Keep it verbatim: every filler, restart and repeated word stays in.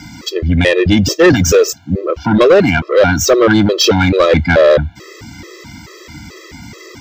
humanity did exist for millennia. Uh, some are even showing like uh,